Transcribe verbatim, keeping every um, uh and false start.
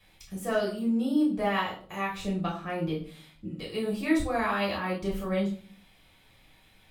So you need that action behind it. Here's where I, I differentiate